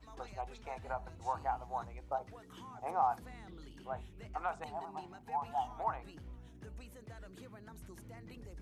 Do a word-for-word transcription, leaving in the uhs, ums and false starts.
Listen, I just can't get up and work out in the morning. It's like, hang on. Like, I'm not saying everybody can work out in the morning.